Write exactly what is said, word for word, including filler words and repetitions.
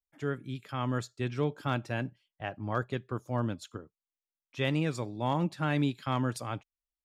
Director of E-commerce Digital Content at Market Performance Group. Jenny is a longtime e-commerce entrepreneur